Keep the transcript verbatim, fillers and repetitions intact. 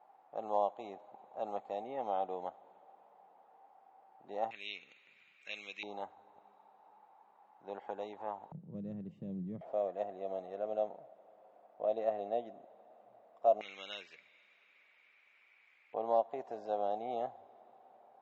المواقيت المكانية معلومة لأهل المدينة ذو الحليفة، ولأهل الشام الجحفة، ولأهل اليمن يلملم، ولأهل نجد قرن المنازل. والمواقيت الزمانية